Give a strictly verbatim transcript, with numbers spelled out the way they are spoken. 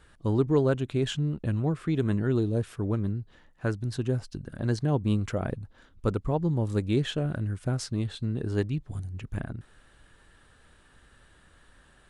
A liberal education and more freedom in early life for women has been suggested and is now being tried, but the problem of the geisha and her fascination is a deep one in Japan.